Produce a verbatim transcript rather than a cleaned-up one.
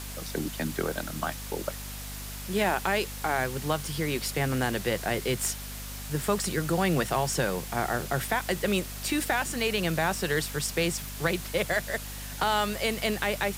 so we can do it in a mindful way. Yeah, I, I would love to hear you expand on that a bit. I, it's the folks that you're going with also are, are fa- I mean, two fascinating ambassadors for space right there. Um, and and I, I